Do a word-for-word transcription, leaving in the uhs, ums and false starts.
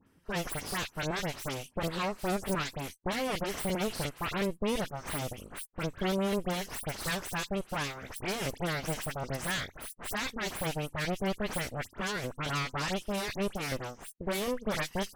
Place a check for Mothership when Whole Foods Market. We're your destination for unbeatable savings. From premium gifts to show-stopping flowers and irresistible desserts. Start by saving thirty-three percent with Prime on all body care and candles. Then get a fifty